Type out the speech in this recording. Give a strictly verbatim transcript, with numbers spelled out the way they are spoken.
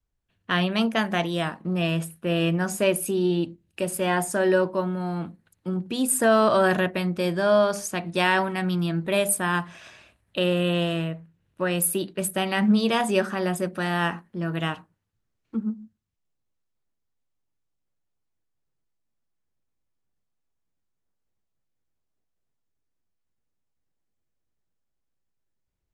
A mí me encantaría, este, no sé si que sea solo como un piso o de repente dos, o sea, ya una mini empresa, eh, pues sí, está en las miras y ojalá se pueda lograr. Ujú.